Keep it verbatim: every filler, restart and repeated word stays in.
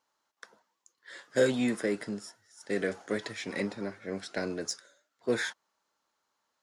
Her oeuvre consisted of British and international standards, pushed